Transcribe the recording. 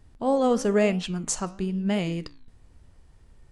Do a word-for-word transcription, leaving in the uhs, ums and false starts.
All those arrangements have been made.